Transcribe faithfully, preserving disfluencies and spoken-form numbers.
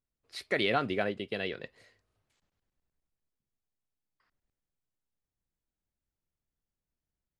しっかり選んでいかないといけないよね。